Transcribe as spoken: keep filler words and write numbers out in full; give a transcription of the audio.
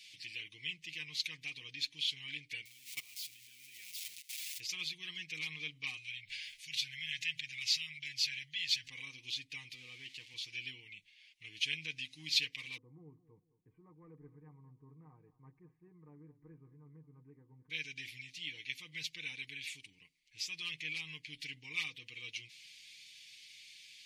tutti gli argomenti che hanno scaldato la discussione all'interno del palazzo di Viale De Gasperi. È stato sicuramente l'anno del Ballarin, forse nemmeno ai tempi della Sambe in Serie B si è parlato così tanto della vecchia Fossa dei Leoni, una vicenda di cui si è parlato molto e sulla quale preferiamo non tornare, ma che sembra aver preso finalmente una piega concreta e definitiva che fa ben sperare per il futuro. È stato anche l'anno più tribolato per la giunta